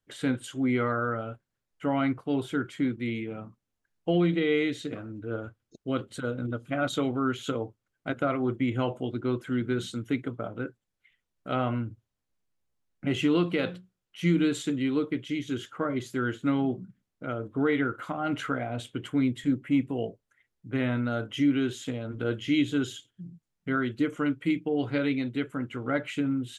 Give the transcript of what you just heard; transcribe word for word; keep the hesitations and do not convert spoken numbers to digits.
since we are uh, drawing closer to the uh, holy days and uh, what uh, in the Passover. So I thought it would be helpful to go through this and think about it. Um, as you look at Judas and you look at Jesus Christ, there is no uh, greater contrast between two people than uh, Judas and uh, Jesus. Very different people heading in different directions.